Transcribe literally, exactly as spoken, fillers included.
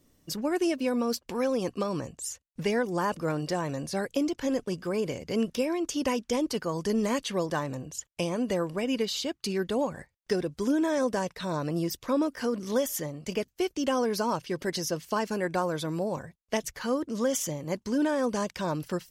is worthy of your most brilliant moments. Their lab-grown diamonds are independently graded and guaranteed identical to natural diamonds, and they're ready to ship to your door. Go to Blue Nile dot com and use promo code LISTEN to get fifty dollars off your purchase of five hundred dollars or more. That's code LISTEN at Blue Nile dot com for